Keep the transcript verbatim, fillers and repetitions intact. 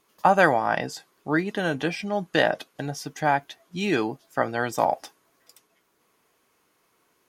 Otherwise, read an additional bit and subtract "u" from the result.